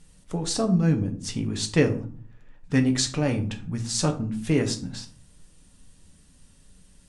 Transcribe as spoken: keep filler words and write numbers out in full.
For some moments he was still, then exclaimed with sudden fierceness,